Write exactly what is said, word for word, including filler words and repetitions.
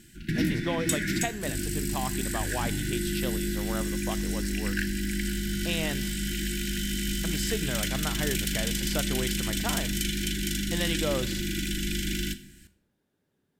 Like he's going, like, ten minutes of him talking about why he hates Chili's or wherever the fuck it was he worked. And I'm just sitting there like, I'm not hiring this guy. This is such a waste of my time. And then he goes,